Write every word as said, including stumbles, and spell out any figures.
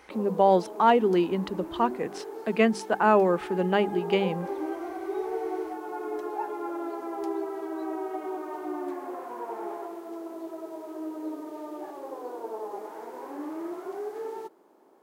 the balls idly into the pockets against the hour for the nightly game.